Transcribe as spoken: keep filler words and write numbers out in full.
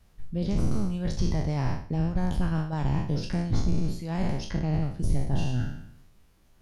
Berezko unibertsitatea, laborantza ganbara, euskal instituzioa eta euskararen ofizialtasuna.